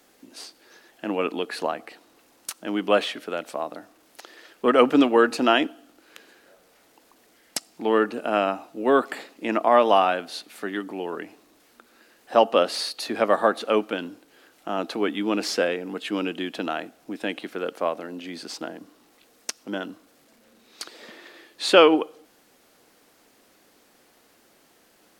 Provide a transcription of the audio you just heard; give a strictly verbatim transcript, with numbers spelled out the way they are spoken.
and what it looks like. And we bless you for that, Father. Lord, open the word tonight. Lord, uh, work in our lives for your glory. Help us to have our hearts open uh, to what you want to say and what you want to do tonight. We thank you for that, Father, in Jesus' name. Amen. So,